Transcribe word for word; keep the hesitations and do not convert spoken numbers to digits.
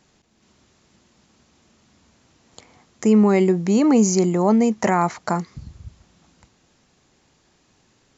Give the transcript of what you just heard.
ты мой любимый зеленый травка